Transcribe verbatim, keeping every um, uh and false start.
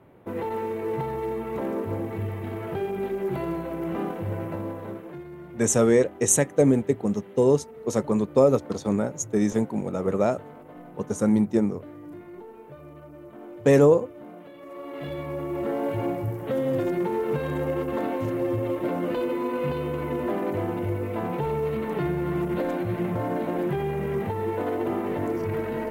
De saber exactamente cuando todos, o sea, cuando todas las personas te dicen como la verdad o te están mintiendo. Pero